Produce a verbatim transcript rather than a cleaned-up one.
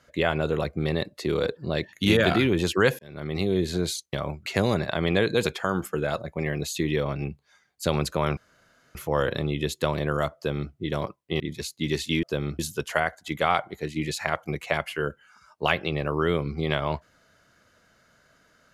yeah, another like minute to it. Like yeah. the dude was just riffing. I mean, he was just, you know, killing it. I mean, there, there's a term for that. Like when you're in the studio and someone's going for it and you just don't interrupt them. You don't, you just, you just use them, use the track that you got because you just happen to capture lightning in a room, you know?